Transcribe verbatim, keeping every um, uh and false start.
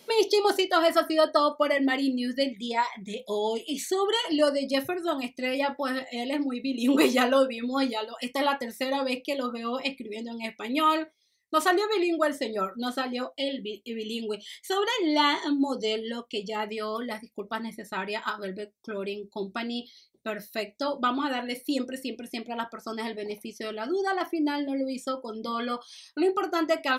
Mis chismositos, eso ha sido todo por el Mari News del día de hoy. Y sobre lo de Jefferson Estrella, pues él es muy bilingüe, ya lo vimos, ya lo, esta es la tercera vez que lo veo escribiendo en español. No salió bilingüe el señor, no salió el bilingüe. Sobre la modelo que ya dio las disculpas necesarias a Velvet Clothing Company, perfecto. Vamos a darle siempre, siempre, siempre a las personas el beneficio de la duda. A la final no lo hizo con dolo. Lo importante es que